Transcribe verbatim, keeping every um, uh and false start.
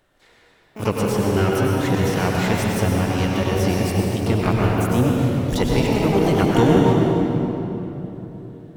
V roce sedmnáct set šedesát šest se Marie Terezie s Ludvíkem patnáctým předběžně dohodli na tom,